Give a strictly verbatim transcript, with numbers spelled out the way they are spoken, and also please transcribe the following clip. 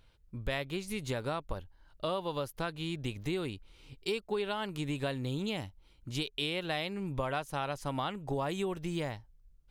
Baggage दी जगह पर अव्यवस्था गी दिखदे होई, एह् कोई र्‌हानगी दी गल्ल नेईं ऐ जे एयरलाइन बड़ा सारा समान गोआई ओड़दी ऐ।